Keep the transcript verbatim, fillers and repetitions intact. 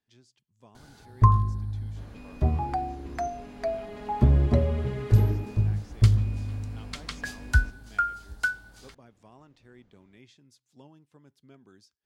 Just voluntary voluntary donations flowing from its members